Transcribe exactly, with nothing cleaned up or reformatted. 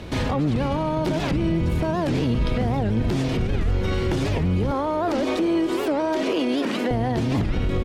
Om jag var Gud för ikväll. Om jag var Gud för ikväll.